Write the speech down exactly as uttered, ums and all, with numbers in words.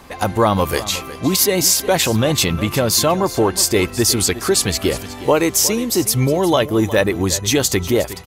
Abramovich. We say special mention because some reports state this was a Christmas gift, but it seems it's more likely that it was just a gift.